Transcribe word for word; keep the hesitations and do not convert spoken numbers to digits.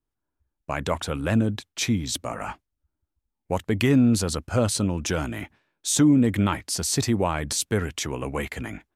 by Doctor Leonard Cheeseborough. What begins as a personal journey soon ignites a citywide spiritual awakening.